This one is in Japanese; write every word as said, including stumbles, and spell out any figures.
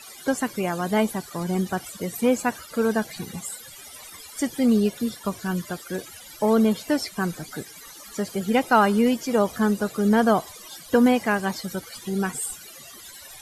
ヒット作や話題作を連発する制作プロダクションです。堤幸彦監督、大根仁監督、そして平川雄一郎監督などヒットメーカーが所属しています。